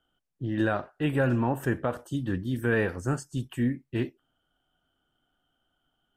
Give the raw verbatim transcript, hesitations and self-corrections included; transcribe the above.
Il a également fait partie de divers instituts et